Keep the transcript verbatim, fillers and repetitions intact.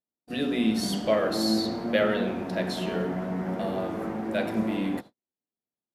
really sparse, barren texture uh, that can be